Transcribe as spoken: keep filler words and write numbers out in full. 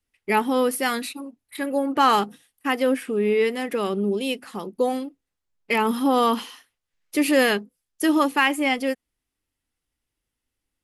然后像申申公豹，它就属于那种努力考公，然后就是最后发现就。